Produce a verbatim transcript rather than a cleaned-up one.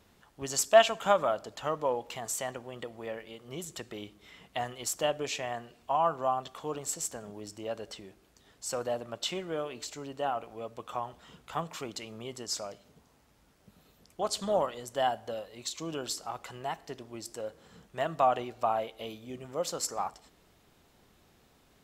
With a special cover, the turbo can send wind where it needs to be and establish an all-round cooling system with the other two, so that the material extruded out will become concrete immediately. What's more is that the extruders are connected with the main body via a universal slot.